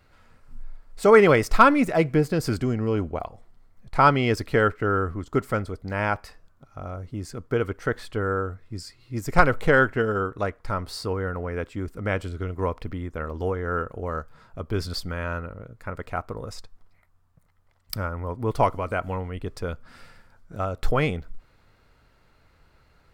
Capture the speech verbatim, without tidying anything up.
So anyways, Tommy's egg business is doing really well. Tommy is a character who's good friends with Nat. Uh, he's a bit of a trickster. He's he's the kind of character like Tom Sawyer in a way that you imagine is going to grow up to be either a lawyer or a businessman or kind of a capitalist. Uh, and we'll we'll talk about that more when we get to uh, Twain.